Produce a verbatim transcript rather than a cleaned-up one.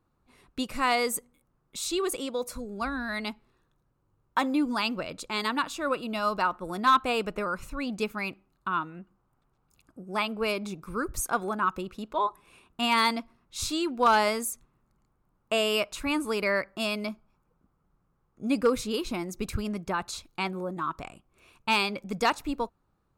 because she was able to learn a new language. And I'm not sure what you know about the Lenape, but there are three different um, language groups of Lenape people. And she was a translator in negotiations between the Dutch and the Lenape. And the Dutch people